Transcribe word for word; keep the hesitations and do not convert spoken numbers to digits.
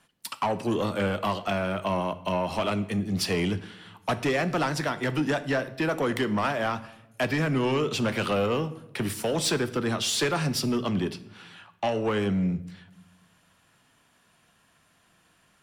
afbryder øh, og, øh, og, og holder en, en tale. Og det er en balancegang. Jeg ved, jeg, jeg, det, der går igennem mig, er, er det her noget, som jeg kan redde? Kan vi fortsætte efter det her? Sætter han sig ned om lidt? Og... Øh,